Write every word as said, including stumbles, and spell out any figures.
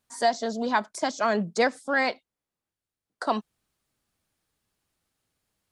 sessions, we have touched on different components